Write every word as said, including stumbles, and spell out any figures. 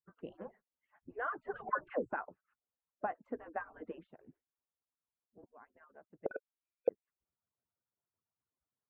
working, not to the work itself, but to the validation. Oh, I know that's a big